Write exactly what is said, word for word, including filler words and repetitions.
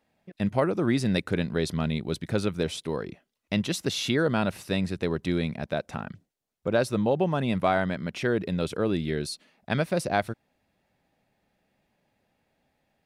And part of the reason they couldn't raise money was because of their story and just the sheer amount of things that they were doing at that time. But as the mobile money environment matured in those early years, M F S Africa